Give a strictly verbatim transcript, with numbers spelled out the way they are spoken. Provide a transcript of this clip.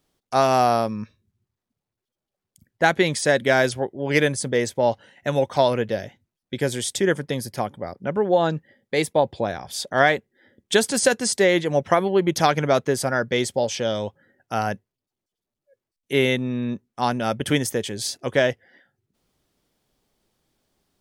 Um, that being said, guys, we'll, we'll get into some baseball and we'll call it a day because there's two different things to talk about. Number one, baseball playoffs. All right. Just to set the stage, and we'll probably be talking about this on our baseball show uh, in on uh, Between the Stitches. Okay.